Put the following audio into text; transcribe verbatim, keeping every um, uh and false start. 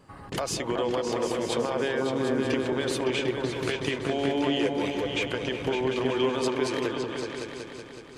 Asigurăm mai bună funcționare în timpul mersului și pe timpul iernii și pe timpul drumurilor înspre zile.